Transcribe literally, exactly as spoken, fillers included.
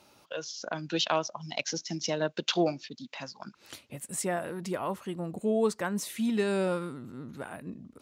ist ähm, durchaus auch eine existenzielle Bedrohung für die Person. Jetzt ist ja die Aufregung groß, ganz viele